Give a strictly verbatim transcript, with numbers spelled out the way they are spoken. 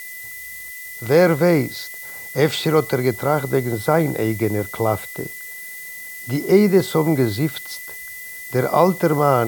Wer weiß, öfter hat er getracht wegen sein eigener Klafte. Die Eides haben gesifzt, der alte Mann